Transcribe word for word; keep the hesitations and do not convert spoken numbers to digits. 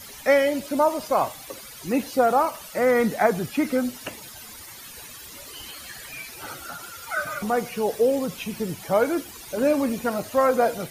and some other stuff. Mix that up and add the chicken. Make sure all the chicken's coated, and then we're just going to throw that in the